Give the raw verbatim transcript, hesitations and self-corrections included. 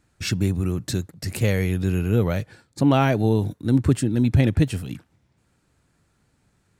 You should be able to to, to carry it, right? So I'm like, all right, well, let me put you, let me paint a picture for you.